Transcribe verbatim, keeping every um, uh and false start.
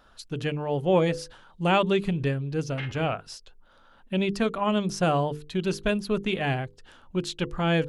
the general voice loudly condemned as unjust, and he took on himself to dispense with the act which deprived